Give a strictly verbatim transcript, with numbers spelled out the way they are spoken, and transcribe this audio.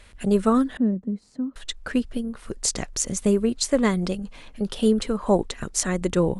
and Yvonne heard those soft, creeping footsteps as they reached the landing and came to a halt outside the door.